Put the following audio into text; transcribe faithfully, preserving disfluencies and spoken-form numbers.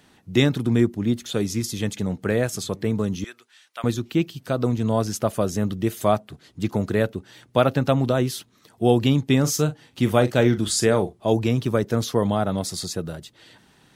Dentro do meio político só existe gente que não presta, só tem bandido. Tá, mas o que, que cada um de nós está fazendo de fato, de concreto, para tentar mudar isso? Ou alguém pensa que vai cair do céu alguém que vai transformar a nossa sociedade?